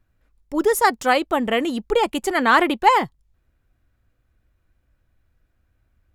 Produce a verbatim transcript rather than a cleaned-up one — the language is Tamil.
புதுசா ட்ரை பண்றேன்னு இப்படியா கிச்சன நாரடிப்ப?